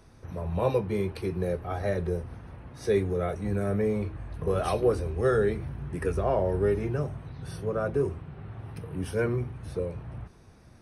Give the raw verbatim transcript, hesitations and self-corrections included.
my mama being kidnapped, I had to say what I, you know what I mean? But I wasn't worried because I already know. This is what I do. You feel me? So.